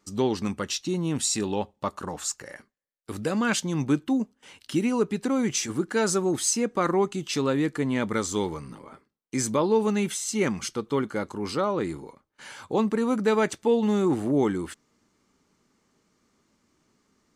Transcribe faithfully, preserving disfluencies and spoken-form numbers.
с должным почтением в село Покровское. В домашнем быту Кирилл Петрович выказывал все пороки человека необразованного. Избалованный всем, что только окружало его, он привык давать полную волю